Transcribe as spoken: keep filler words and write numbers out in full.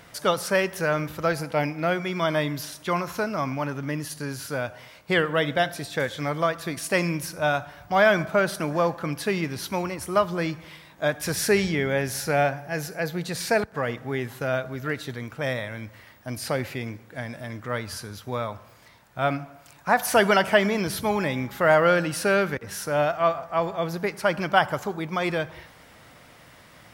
Scott said, um, for those that don't know me, my name's Jonathan. I'm one of the ministers uh, here at Raleigh Baptist Church, and I'd like to extend uh, my own personal welcome to you this morning. It's lovely uh, to see you as uh, as as we just celebrate with uh, with Richard and Claire and and Sophie and, and, and Grace as well. Um, I have to say, when I came in this morning for our early service, uh, I, I, I was a bit taken aback. I thought we'd made a